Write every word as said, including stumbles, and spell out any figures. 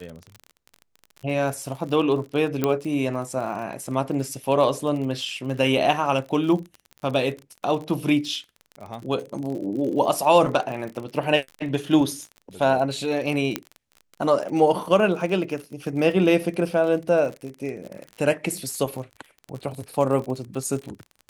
مثلا. هي الصراحة الدول الأوروبية دلوقتي أنا سا- سمعت إن السفارة أصلا مش مضيقاها على كله، فبقت أوت أوف ريتش. اها. و... و... وأسعار بقى، يعني أنت بتروح هناك بفلوس. بالظبط. فأنا ش... يعني أنا مؤخرا الحاجة اللي كانت في دماغي اللي هي فكرة فعلا أنت ت... ت... تركز في السفر وتروح تتفرج وتتبسط